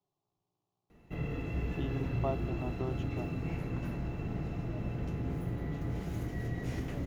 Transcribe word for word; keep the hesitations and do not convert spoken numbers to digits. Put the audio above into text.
фильм папина дочка.